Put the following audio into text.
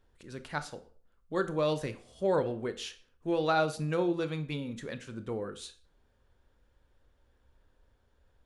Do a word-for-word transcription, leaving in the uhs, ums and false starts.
is a castle, where dwells a horrible witch who allows no living being to enter the doors.